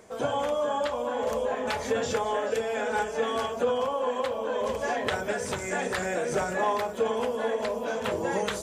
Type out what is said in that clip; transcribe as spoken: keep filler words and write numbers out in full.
تو چشان ازا تو دم سینه زنا تو